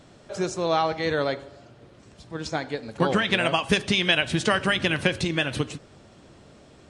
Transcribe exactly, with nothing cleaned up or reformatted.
This little alligator, like, we're just not getting the gold. We're drinking in about fifteen minutes. We start drinking in fifteen minutes, which